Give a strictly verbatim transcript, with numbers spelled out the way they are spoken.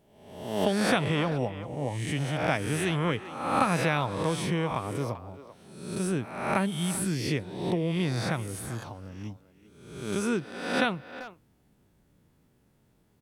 风向可以用网网军去带，就是因为大家哦都缺乏这种哦，就是单一视线、多面向的思考能力，就是像。